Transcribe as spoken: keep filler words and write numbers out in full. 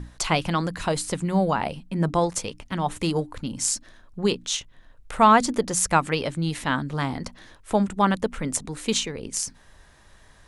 taken on the coasts of Norway, in the Baltic and off the Orkneys, which, prior to the discovery of Newfoundland, formed one of the principal fisheries.